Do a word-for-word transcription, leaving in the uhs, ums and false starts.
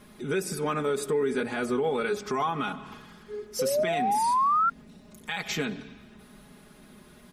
This is one of those stories that has it all. It has drama, suspense, action,